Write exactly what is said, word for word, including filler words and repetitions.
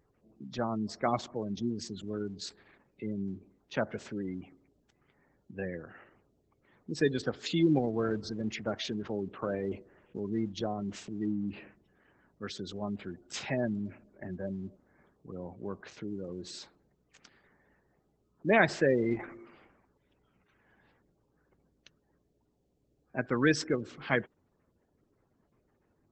John's Gospel and Jesus' words in chapter three there. Let me say just a few more words of introduction before we pray. We'll read John three, verses one through ten, and then we'll work through those. May I say, at the risk of hyper,